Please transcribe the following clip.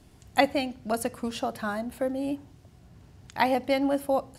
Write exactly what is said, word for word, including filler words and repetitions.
I think was a crucial time for me. I have been with